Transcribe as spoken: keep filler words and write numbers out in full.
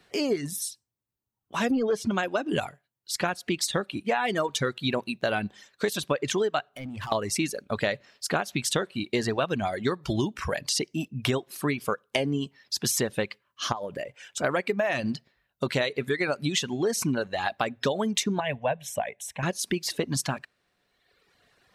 is, why haven't you listened to my webinar? Scott Speaks Turkey. Yeah, I know turkey. You don't eat that on Christmas, but it's really about any holiday season, okay? Scott Speaks Turkey is a webinar, your blueprint to eat guilt-free for any specific holiday. So I recommend, okay, if you're going to, you should listen to that by going to my website, scott speaks fitness dot com.